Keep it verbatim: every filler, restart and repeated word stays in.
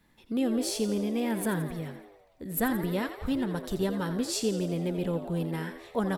Niyo mĩciĩ mĩnene ya Zambia. Zambia kwĩna makĩria ma mĩciĩ mĩnene mĩrongo ĩna ona